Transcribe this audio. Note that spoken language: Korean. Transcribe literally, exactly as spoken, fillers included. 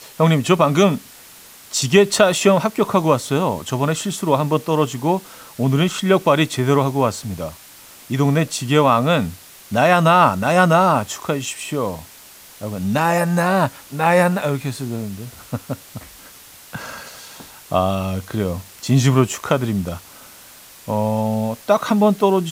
형님, 저 방금 지게차 시험 합격하고 왔어요. 저번에 실수로 한번 떨어지고 오늘은 실력 발휘 제대로 하고 왔습니다. 이 동네 지게왕은 나야 나, 나야 나 축하해 주십시오. 나야 나, 나야 나 이렇게 했어야 되는데. 아, 그래요. 진심으로 축하드립니다. 어, 딱 한 번 떨어지